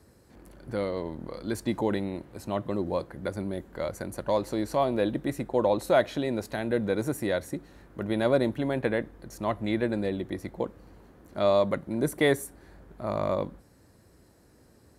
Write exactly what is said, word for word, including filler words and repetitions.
the list decoding is not going to work, it does not make uh, sense at all. So, you saw in the L T P C code also actually in the standard there is a C R C, but we never implemented it, it is not needed in the L T P C code. Uh, but in this case, uh,